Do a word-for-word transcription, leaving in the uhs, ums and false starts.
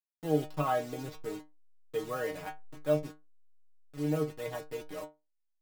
full-time ministers they were in. It doesn't. We know that they had day jobs.